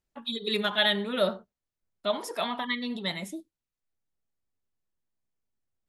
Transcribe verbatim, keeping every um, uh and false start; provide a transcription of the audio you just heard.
Pilih-pilih makanan dulu. Kamu suka makanan yang gimana sih?